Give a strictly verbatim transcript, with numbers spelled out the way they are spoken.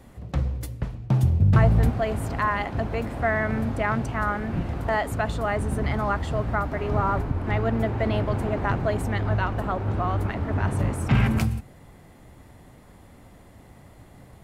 I've been placed at a big firm downtown that specializes in intellectual property law, and I wouldn't have been able to get that placement without the help of all of my professors.